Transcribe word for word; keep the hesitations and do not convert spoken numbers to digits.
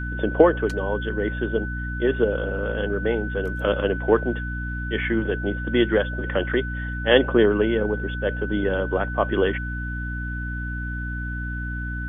it's important to acknowledge that racism is a, and remains an, a, an important issue that needs to be addressed in the country, and clearly uh, with respect to the uh, black population.